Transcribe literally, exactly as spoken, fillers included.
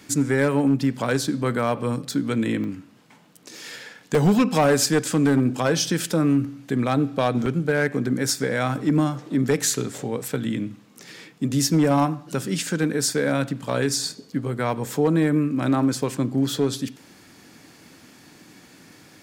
wäre, um die Preisübergabe zu übernehmen. Der Huchelpreis wird von den Preisstiftern, dem Land Baden-Württemberg und dem S W R immer im Wechsel vor, verliehen. In diesem Jahr darf ich für den S W R die Preisübergabe vornehmen. Mein Name ist Wolfgang Gushorst. Ich